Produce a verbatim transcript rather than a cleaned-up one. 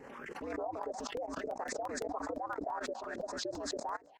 E logo, as informações de informação,